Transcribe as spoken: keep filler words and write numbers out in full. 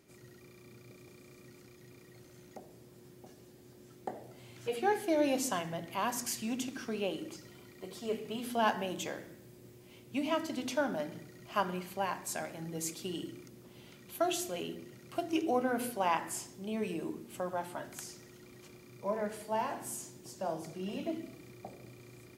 If your theory assignment asks you to create the key of B flat major, you have to determine how many flats are in this key. Firstly, put the order of flats near you for reference. Order of flats spells bead,